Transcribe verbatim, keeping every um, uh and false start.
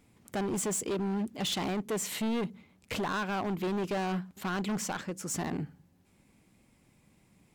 dann ist es eben, erscheint es viel klarer und weniger Verhandlungssache zu sein.